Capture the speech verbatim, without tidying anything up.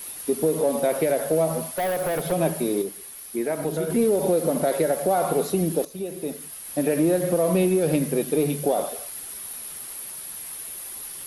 que puede contagiar a cuatro, cada persona que, que da positivo puede contagiar a cuatro, cinco, siete, en realidad el promedio es entre tres y cuatro.